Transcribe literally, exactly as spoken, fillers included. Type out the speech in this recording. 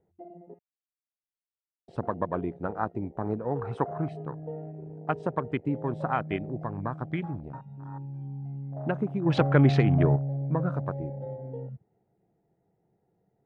sa pagbabalik ng ating Panginoong Hesukristo at sa pagtitipon sa atin upang makapiling niya. Nakikiusap kami sa inyo, mga kapatid.